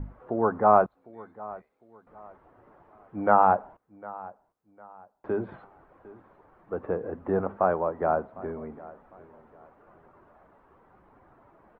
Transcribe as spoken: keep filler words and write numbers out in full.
for God's, for God's, for God's, not, not, not, but to identify what God's doing.